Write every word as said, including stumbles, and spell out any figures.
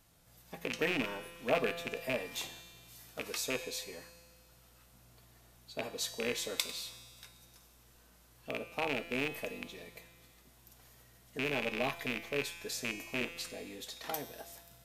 I could bring my rubber to the edge of the surface here. So I have a square surface. I would apply my band cutting jig, and then I would lock it in place with the same clamps that I used to tie with.